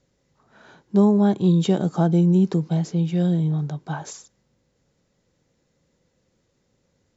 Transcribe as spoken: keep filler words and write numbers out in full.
no one injured according to passengers on the bus